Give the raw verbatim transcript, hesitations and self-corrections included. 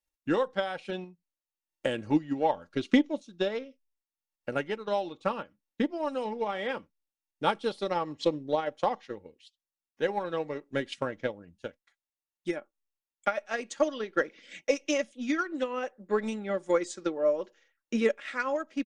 your passion, and who you are. Because people today, and I get it all the time, people want to know who I am. Not just that I'm some live talk show host. They want to know what makes Frank Hellering tick. Yeah, I, I totally agree. If you're not bringing your voice to the world, you know, how are people